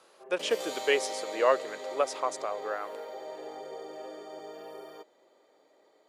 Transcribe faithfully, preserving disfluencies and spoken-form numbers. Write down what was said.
That shifted the basis of the argument to less hostile ground.